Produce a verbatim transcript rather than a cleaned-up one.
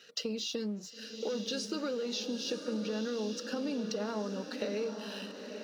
expectations or just the relationship in general, it's coming down, okay?